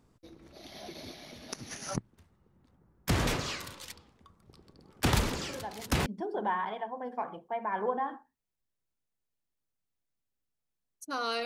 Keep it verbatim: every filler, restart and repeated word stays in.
Chính thức rồi bà, nên là hôm nay gọi để quay bà luôn á. Trời